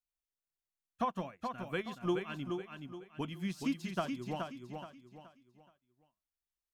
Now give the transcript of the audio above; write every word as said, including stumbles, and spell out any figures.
Tortoise, tortoise, very slow animal. But if you see cheetah, they run.